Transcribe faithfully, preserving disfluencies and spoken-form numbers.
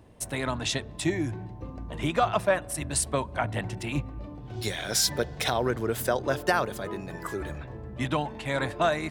staying on the ship too, and he got a fancy bespoke identity. Yes, but Kalrid would have felt left out if I didn't include him. You don't care if I